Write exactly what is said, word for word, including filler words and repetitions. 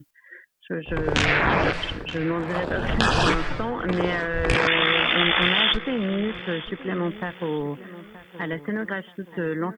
je, je, je n'en dirai pas plus pour l'instant, mais euh, on, on a ajouté une minute supplémentaire au, à la scénographie de l'ancien